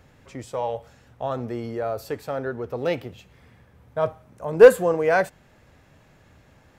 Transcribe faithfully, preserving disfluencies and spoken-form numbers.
you saw on the uh, six hundred with the linkage. Now on this one we actually